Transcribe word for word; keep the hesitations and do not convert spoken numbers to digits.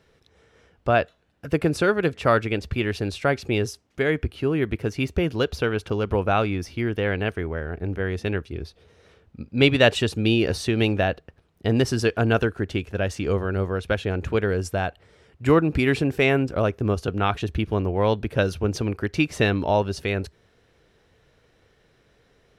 But the conservative charge against Peterson strikes me as very peculiar because he's paid lip service to liberal values here, there, and everywhere in various interviews. Maybe that's just me assuming that, and this is a, another critique that I see over and over, especially on Twitter, is that Jordan Peterson fans are like the most obnoxious people in the world because when someone critiques him, all of his fans